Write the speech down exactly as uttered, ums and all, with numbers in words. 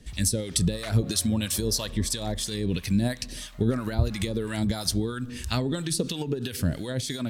And so today, I hope this morning feels like you're still actually able to connect. We're going to rally together around God's word. Uh, we're going to do something a little bit different. We're actually going